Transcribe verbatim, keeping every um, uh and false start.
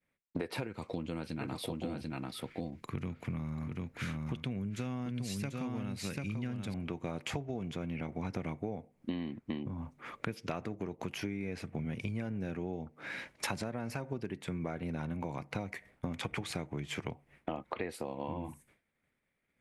내 차를 갖고 운전하진 않았었고, 운전하진 않았었고. 그렇구나, 그렇구나. 보통 운전 보통 시작하고 운전 나서 시작하고 이 년 나서. 정도가 초보 운전이라고 하더라고. 음, 음. 어, 그래서 나도 그렇고 주위에서 보면 이 년 내로 자잘한 사고들이 좀 많이 나는 것 같아. 어, 접촉사고 위주로. 아, 그래서, 음.